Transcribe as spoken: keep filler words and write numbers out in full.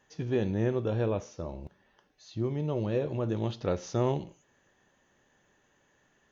Esse veneno da relação. Ciúme não é uma demonstração